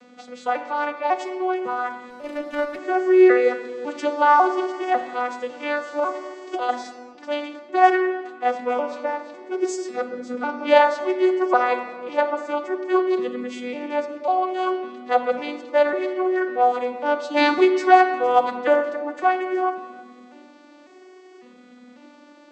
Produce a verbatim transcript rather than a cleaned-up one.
Some psychotic action going on in the drug recovery area, which allows us to have constant airflow, thus cleaning better, as well as faster for the system. Um, yes, we do provide a HEPA filter built into the machine, as we all know. HEPA means better indoor air quality. And we track all the dirt that we're trying to get off.